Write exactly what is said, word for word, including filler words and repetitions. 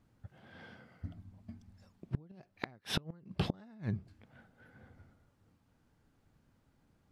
What an excellent plan.